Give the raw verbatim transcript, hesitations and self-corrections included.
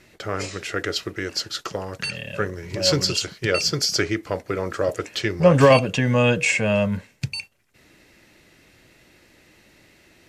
time, which I guess would be at six o'clock. Yeah, bring the well, since it's a, yeah since it's a heat pump, we don't drop it too much. Don't drop it too much. Um,